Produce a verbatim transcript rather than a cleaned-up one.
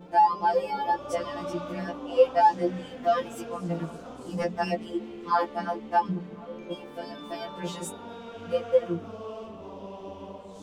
ಮಲಯಾಳಂ ಚಲನಚಿತ್ರ ಥಿಯೇಟರ್ನಲ್ಲಿ ಕಾಣಿಸಿಕೊಂಡರು. ಇದಕ್ಕಾಗಿ ಆತ ತಮ್ಮ ಫಿಲ್ಮ್ ಫೇರ್ ಪ್ರಶಸ್ತಿ ಗೆದ್ದರು.